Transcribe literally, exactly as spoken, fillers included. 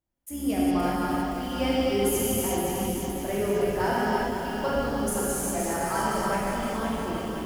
CMR ಪಿಎಲ್ಎಸಿಐಜಿ ಪ್ರಯೋಗಕ್ಕಾಗಿ ಇಪ್ಪತ್ತೊಂದು ಸಂಸ್ಥೆಗಳ ಮಾರ್ಗಪಟ್ಟಿ ಮಾಡಿದೆ.